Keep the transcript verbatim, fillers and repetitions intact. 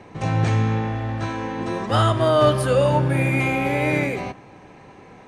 Mama told me